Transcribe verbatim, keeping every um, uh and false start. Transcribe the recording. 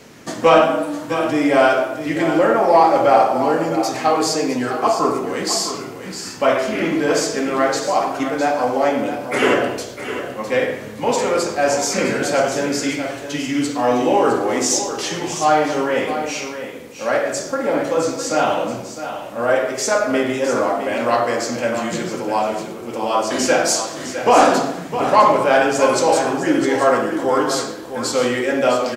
But, but the, uh, you can learn a lot about learning to, how to sing in your upper voice by keeping this in the right spot, keeping that alignment correct. Okay? Most of us as singers have a tendency to use our lower voice too high in the range. Alright? It's a pretty unpleasant sound. Alright? Except maybe in a rock band. Rock bands sometimes use it with a lot of with a lot of success. But the problem with that is that it's also really, really hard on your chords, and so you end up